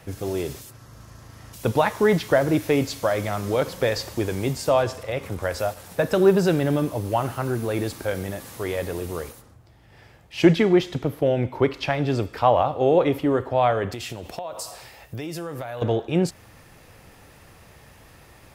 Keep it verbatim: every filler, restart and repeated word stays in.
with the lid. The Black Ridge Gravity Feed spray gun works best with a mid-sized air compressor that delivers a minimum of one hundred litres per minute free air delivery. Should you wish to perform quick changes of colour, or if you require additional pots, these are available in